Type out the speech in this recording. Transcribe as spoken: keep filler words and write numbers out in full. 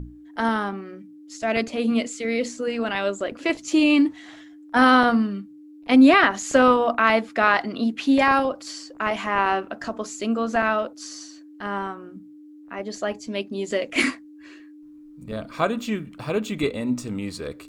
Um, started taking it seriously when I was like fifteen. Um, and yeah, so I've got an E P out. I have a couple singles out. Um, I just like to make music. Yeah. How did you, how did you get into music?